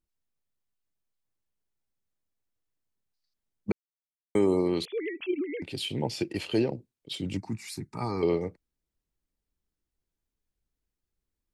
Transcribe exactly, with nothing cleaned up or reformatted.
Heu, questionnement, c'est effrayant parce que du coup, tu sais pas, heu